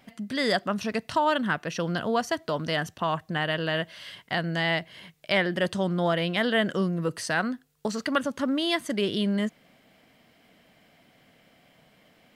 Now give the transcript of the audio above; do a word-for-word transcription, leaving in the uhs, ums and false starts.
bli att man försöker ta den här personen, oavsett om det är ens partner eller en eh, äldre tonåring eller en ung vuxen, och så ska man liksom ta med sig det in i